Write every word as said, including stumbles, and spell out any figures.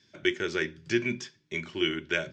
because I didn't include that